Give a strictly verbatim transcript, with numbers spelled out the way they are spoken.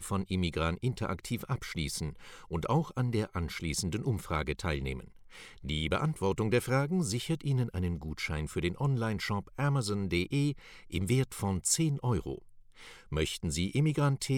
von Imigran interaktiv abschließen und auch an der anschließenden Umfrage teilnehmen. Die Beantwortung der Fragen sichert Ihnen einen Gutschein für den Onlineshop amazon punkt de im Wert von zehn Euro. Möchten Sie Imigran